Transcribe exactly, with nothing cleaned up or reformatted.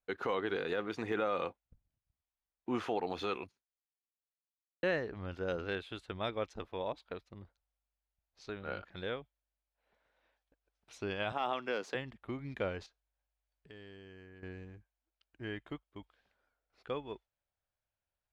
kokke der. Jeg vil sådan hellere udfordre mig selv. Ja, men det, altså, jeg synes, det er meget godt taget på opskrifterne. Så hvad ja. man kan lave. Så jeg har ham der, Sam the Cooking Guys. Øh, øh, cookbook. Skobog.